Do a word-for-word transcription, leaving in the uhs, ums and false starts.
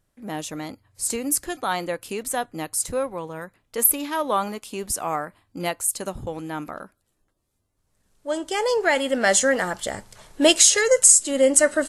measurement, students could line their cubes up next to a ruler to see how long the cubes are next to the whole number. When getting ready to measure an object, make sure that students are